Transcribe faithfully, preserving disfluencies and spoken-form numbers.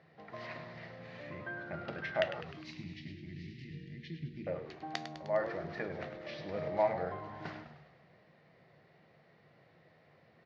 And for the treble, actually you can beat a, a large one too, which is a little longer.